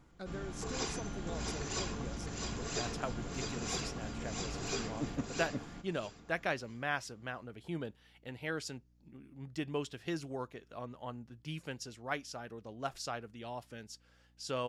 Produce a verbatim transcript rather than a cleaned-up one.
And there is still something else on Showcase. That's how ridiculously Snatch Trap was for too long. But that, you know, that guy's a massive mountain of a human, and Harrison did most of his work on on the defense's right side or the left side of the offense. So